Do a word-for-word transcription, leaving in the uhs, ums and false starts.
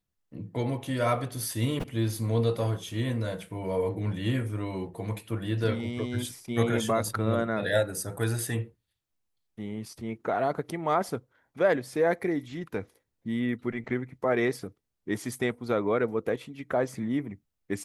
Como que hábito simples muda a tua rotina? Tipo, algum livro? Como que tu lida com Sim, procrasti- sim, procrastinação na bacana. tarefa? Essa coisa assim. Sim, sim. Caraca, que massa. Velho, você acredita que, por incrível que pareça, esses tempos agora, eu vou até te indicar esse livro.